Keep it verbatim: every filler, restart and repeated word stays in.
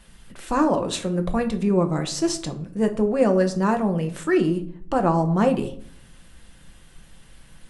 It follows from the point of view of our system that the will is not only free, but almighty.